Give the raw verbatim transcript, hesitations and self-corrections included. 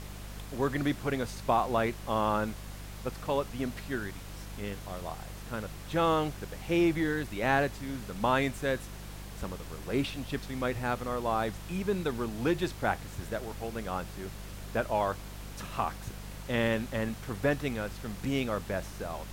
we're going to be putting a spotlight on, let's call it the impurities in our lives. Kind of the junk, the behaviors, the attitudes, the mindsets, some of the relationships we might have in our lives, even the religious practices that we're holding on to that are toxic and, and preventing us from being our best selves.